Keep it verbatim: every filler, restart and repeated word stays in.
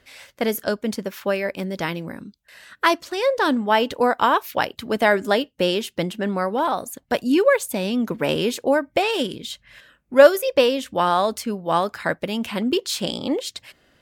that is open to the foyer in the dining room. I planned on white or off-white with our light beige Benjamin Moore walls, but you were saying grayish or beige. Rosy beige wall to wall carpeting can be changed.